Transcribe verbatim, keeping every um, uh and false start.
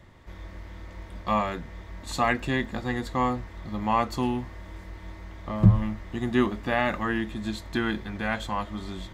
uh, Sidekick, I think it's called, the mod tool. Um, you can do it with that, or you could just do it in Dash Launch, which is